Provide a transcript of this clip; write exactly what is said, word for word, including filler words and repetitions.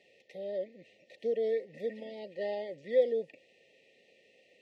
który wymaga wielu